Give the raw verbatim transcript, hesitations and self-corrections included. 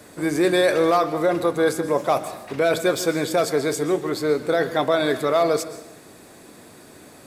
De zile la guvern totul este blocat. De-abia aștept să liniștească aceste lucruri, să treacă campania electorală.